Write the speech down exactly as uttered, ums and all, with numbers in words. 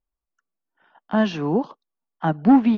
Un jour, un bouvier